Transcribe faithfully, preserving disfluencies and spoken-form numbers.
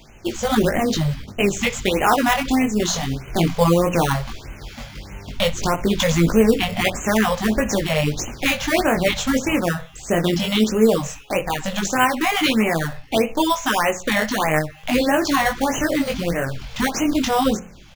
eight-cylinder engine, a six-speed automatic transmission, and four-wheel drive. Its top features include an external temperature gauge, a trailer hitch receiver, seventeen inch wheels, a passenger side vanity mirror, a full-size spare tire, a low tire pressure indicator, traction controls,